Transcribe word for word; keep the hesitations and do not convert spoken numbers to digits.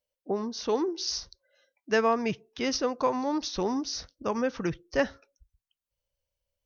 omsoms. Det var mycket som kom omsoms, de med flutte.